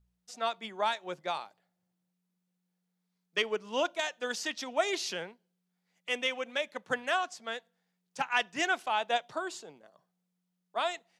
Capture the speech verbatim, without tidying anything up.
must not be right with God. They would look at their situation and they would make a pronouncement to identify that person now, right?